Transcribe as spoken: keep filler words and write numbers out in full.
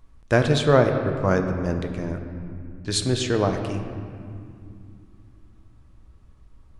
"That is right," replied the mendicant. "Dismiss your lackey."